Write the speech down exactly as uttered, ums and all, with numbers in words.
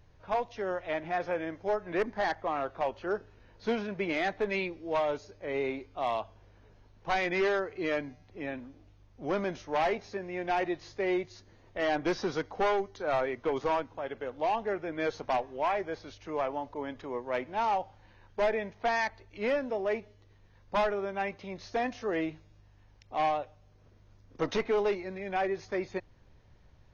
culture and has an important impact on our culture. Susan B. Anthony was a uh, pioneer in, in women's rights in the United States. And this is a quote. Uh, it goes on quite a bit longer than this about why this is true. I won't go into it right now. But in fact, in the late part of the nineteenth century, uh, particularly in the United States,